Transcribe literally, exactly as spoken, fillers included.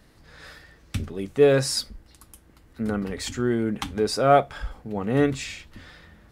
Delete this, and then I'm going to extrude this up one inch.